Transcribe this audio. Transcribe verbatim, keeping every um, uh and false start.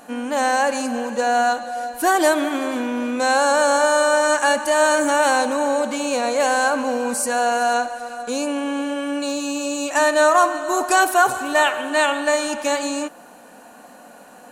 النار هدى فلما أتاها نودي يا موسى إني أنا ربك فاخلع نعليك إن